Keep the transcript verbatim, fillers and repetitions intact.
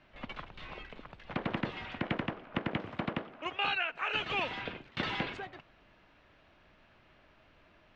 رمانة اتحركوا!